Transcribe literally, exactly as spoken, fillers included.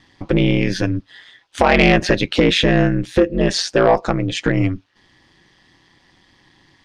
companies and finance, education, fitness, they're all coming to Stream.